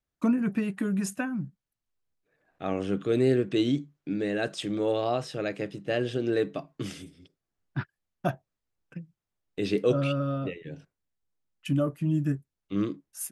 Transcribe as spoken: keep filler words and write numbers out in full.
Connais le pays Kyrgyzstan? Alors, je connais le pays, mais là, tu m'auras sur la capitale, je ne l'ai pas. Et j'ai aucune idée Euh, d'ailleurs. Tu n'as aucune idée. Hmm.